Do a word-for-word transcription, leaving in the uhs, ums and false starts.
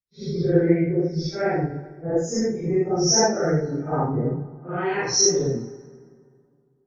which is a really British friend, had simply become separated from him by accident.